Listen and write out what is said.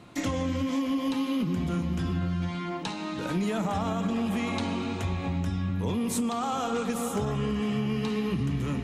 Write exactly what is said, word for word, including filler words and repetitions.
Stunden, denn hier haben wir uns mal gefunden.